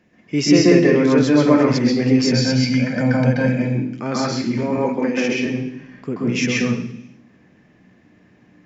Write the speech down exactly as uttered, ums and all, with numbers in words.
He said that it was just one of his many cases he encountered and asked if more compassion could be shown.